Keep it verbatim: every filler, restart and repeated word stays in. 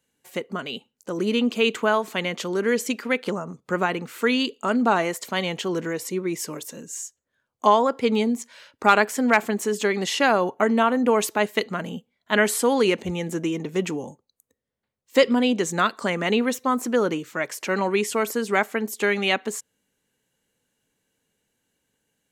Fit Money, the leading K twelve financial literacy curriculum providing free, unbiased financial literacy resources. All opinions, products, and references during the show are not endorsed by Fit Money and are solely opinions of the individual. Fit Money does not claim any responsibility for external resources referenced during the episode.